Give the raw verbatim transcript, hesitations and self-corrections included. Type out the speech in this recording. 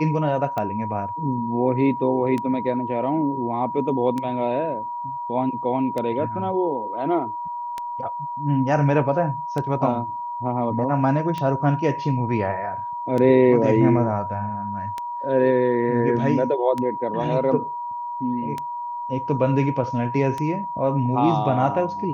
तीन गुना ज्यादा खा लेंगे बाहर। वही तो वही तो मैं कहना चाह रहा हूँ, वहां पे तो बहुत महंगा है। कौन कौन करेगा इतना, हाँ। वो है ना। या, हम्म, यार मेरा पता है, सच हाँ बताऊं, हाँ हाँ बताओ। मेरा मन है कोई शाहरुख खान की अच्छी मूवी आए यार। अरे वो देखने में भाई, मजा आता है मैं। क्योंकि अरे भाई मैं तो बहुत वेट कर रहा हूँ यार एक तो अब। हम्म। एक, एक तो बंदे की पर्सनैलिटी ऐसी है और मूवीज बनाता है हाँ, उसकी